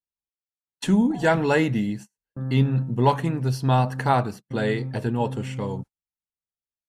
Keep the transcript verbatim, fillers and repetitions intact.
Two young ladies in blocking the smart car display at an auto show.